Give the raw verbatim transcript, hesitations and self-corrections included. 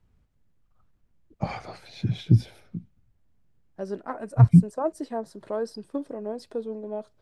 Ah, darf ich echt jetzt. Also in, ach- als achtzehn zwanzig haben es in Preußen fünfhundertneunzig Personen gemacht.